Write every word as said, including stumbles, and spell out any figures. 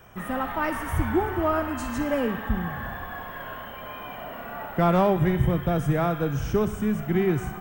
Ela faz o segundo ano de Direito. Carol vem fantasiada de chossis gris.